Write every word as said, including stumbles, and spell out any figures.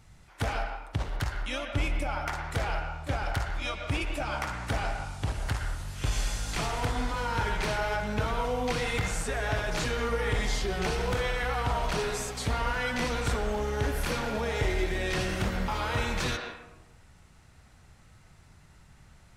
You're a peacock, cock, cock. You're a peacock, cock. Oh my God, no exaggeration. Where all this time was worth the waiting. I just